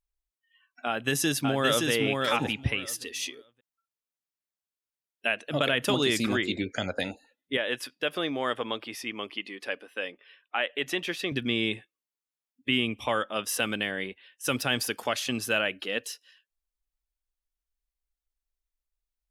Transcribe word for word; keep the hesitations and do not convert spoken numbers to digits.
Uh, this is more uh, this of is a more copy paste issue. That, okay. But I totally monkey agree. See, monkey do kind of thing. Yeah, it's definitely more of a monkey see, monkey do type of thing. I, it's interesting to me, being part of seminary, sometimes the questions that I get